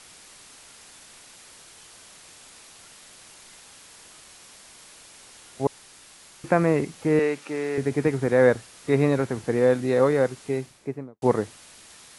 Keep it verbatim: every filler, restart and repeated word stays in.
Cuéntame qué, qué, de qué te gustaría ver, qué género te gustaría ver el día de hoy, a ver qué, qué se me ocurre.